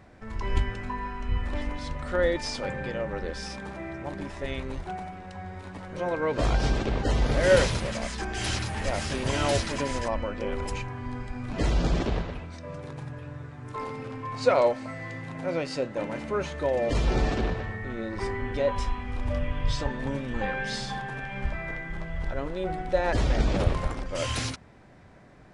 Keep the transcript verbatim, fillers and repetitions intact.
Some crates so I can get over this lumpy thing. Where's all the robots? There's the robots. Yeah, see, now we're doing a lot more damage. So, as I said though, my first goal is get some moon lamps. I don't need that many of them, but